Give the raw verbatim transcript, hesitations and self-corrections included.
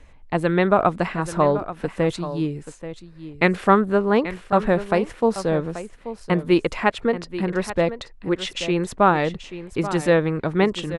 as a member of the household for thirty years, and from the length of her faithful service and the attachment and respect which she inspired, is deserving of mention.